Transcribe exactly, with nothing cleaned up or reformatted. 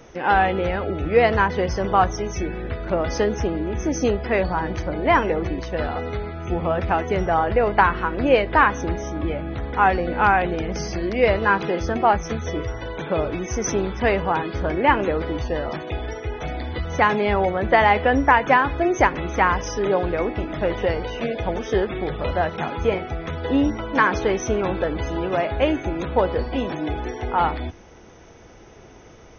二二年五月纳税申报期起，可申请一次性退还存量留抵税额。符合条件的六大行业大型企业，二零二二年十月纳税申报期起，可一次性退还存量留抵税额。下面我们再来跟大家分享一下适用留抵退税需同时符合的条件：一、纳税信用等级为 A 级或者 B 级；二、